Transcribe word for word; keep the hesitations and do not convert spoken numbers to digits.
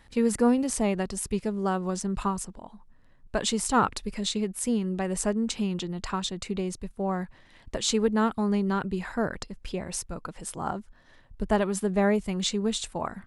She was going to say that to speak of love was impossible, but she stopped because she had seen by the sudden change in Natasha two days before that she would not only not be hurt if Pierre spoke of his love, but that it was the very thing she wished for.